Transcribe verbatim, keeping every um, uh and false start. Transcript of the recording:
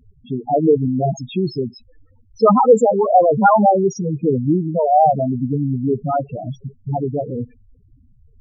I live in Massachusetts. So how does that work? Like, how am I listening to a regional ad on the beginning of your podcast? How does that work?